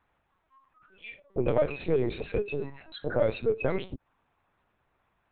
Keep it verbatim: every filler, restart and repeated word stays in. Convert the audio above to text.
Давайте смиримся с этим. Успокаиваю себя тем, что